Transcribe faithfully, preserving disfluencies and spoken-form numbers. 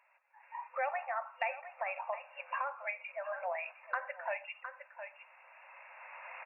Growing up, Bailey played hockey in Park Ridge, Illinois, under coach, under coach